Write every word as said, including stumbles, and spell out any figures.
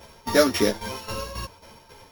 don't you?